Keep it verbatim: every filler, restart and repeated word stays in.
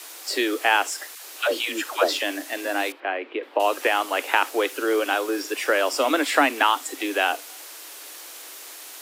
to ask a huge question, and then I, I get bogged down like halfway through and I lose the trail. So I'm going to try not to do that.